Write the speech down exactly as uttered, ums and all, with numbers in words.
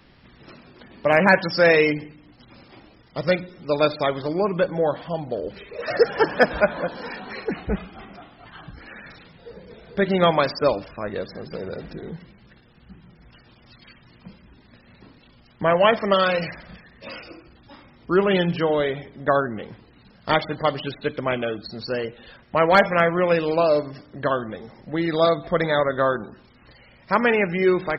But I have to say, I think the left side was a little bit more humble. Picking on myself, I guess I say that too. My wife and I really enjoy gardening. I actually probably should stick to my notes and say, my wife and I really love gardening. We love putting out a garden. How many of you, if I